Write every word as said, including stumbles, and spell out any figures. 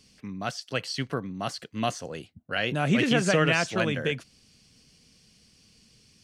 mus like super musk muscly, right? No, he like just has that naturally big